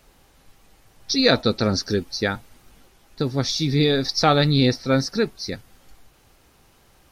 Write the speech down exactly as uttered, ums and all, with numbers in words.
Czyja to transkrypcja? To właściwie wcale nie jest transkrypcja.